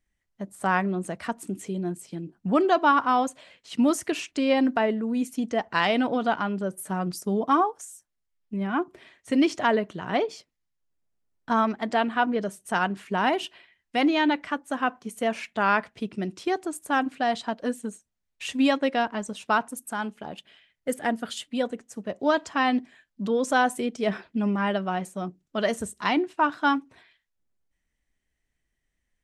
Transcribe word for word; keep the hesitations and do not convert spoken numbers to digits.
Jetzt sagen unsere Katzenzähne sehen wunderbar aus. Ich muss gestehen, bei Louis sieht der eine oder andere Zahn so aus. Ja, sind nicht alle gleich. Ähm, dann haben wir das Zahnfleisch. Wenn ihr eine Katze habt, die sehr stark pigmentiertes Zahnfleisch hat, ist es schwieriger. Also schwarzes Zahnfleisch ist einfach schwierig zu beurteilen. Dosa seht ihr normalerweise, oder ist es einfacher?